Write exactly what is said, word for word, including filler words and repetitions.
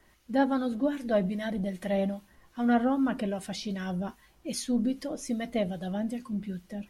Dava uno sguardo ai binari del treno, a una Roma che lo affascinava, e subito si metteva davanti al computer.